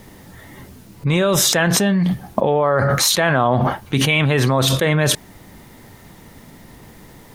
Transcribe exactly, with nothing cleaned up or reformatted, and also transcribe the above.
Niels Stenson, or Steno, became his most famous